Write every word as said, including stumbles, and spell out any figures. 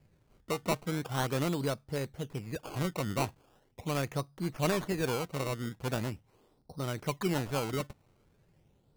똑같은 과거는 우리 앞에 펼쳐지지 않을 겁니다. 코로나를 겪기 전의 세계로 돌아가기보다는 코로나를 겪으면서 우리가